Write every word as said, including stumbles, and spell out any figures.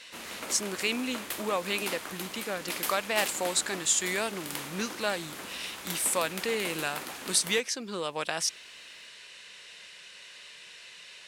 sådan rimelig uafhængigt af politikere. Det kan godt være, at forskerne søger nogle midler i, i fonde eller hos virksomheder, hvor der er